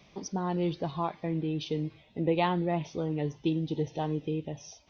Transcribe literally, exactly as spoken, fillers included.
once managed the Hart Foundation and began wrestling as Dangerous Danny Davis.